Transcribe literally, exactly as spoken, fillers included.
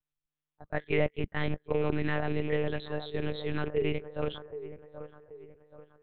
A partir de aquí también fue nominada miembro de la Asociación Nacional de Directors.